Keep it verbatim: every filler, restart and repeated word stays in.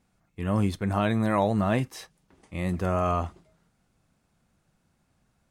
You know, he's been hiding there all night, and uh,